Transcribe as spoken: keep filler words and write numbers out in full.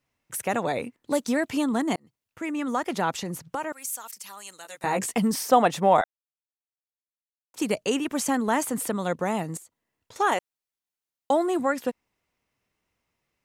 getaway, like European linen, premium luggage options, buttery soft Italian leather bags, and so much more. fifty to eighty percent less than similar brands. Plus, only works with